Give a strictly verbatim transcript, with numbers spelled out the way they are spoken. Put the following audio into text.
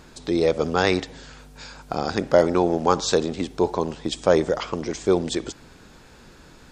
he ever made. Uh, I think Barry Norman once said in his book on his favourite one hundred films, it was